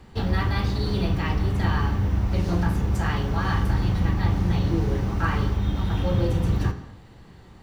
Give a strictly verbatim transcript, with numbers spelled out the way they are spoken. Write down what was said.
อำนาจหน้าที่ในการที่จะเป็นคนตัดสินใจว่าจะให้พนักงานคนไหนอยู่หรือไปต้องขอโทษด้วยจริงๆค่ะ